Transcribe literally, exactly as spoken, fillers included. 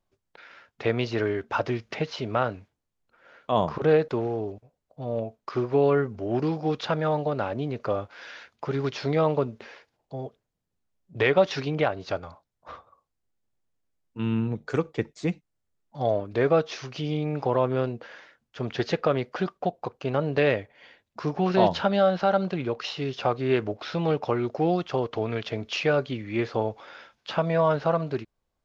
데미지를 받을 테지만 어, 그래도 어 그걸 모르고 참여한 건 아니니까. 그리고 중요한 건 어 내가 죽인 게 아니잖아. 음, 그렇겠지? 어 내가 죽인 거라면 좀 죄책감이 클 것 같긴 한데 그곳에 어, 참여한 사람들 역시 자기의 목숨을 걸고 저 돈을 쟁취하기 위해서 참여한 사람들이